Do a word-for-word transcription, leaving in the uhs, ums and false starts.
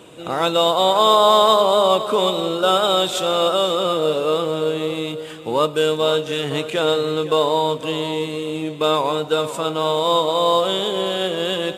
على كل شيء وبوجهك الباقي بعد فنائك